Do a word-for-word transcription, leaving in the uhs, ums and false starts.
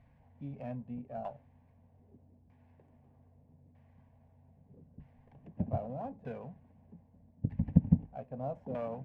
E N D L. If I want to, I can also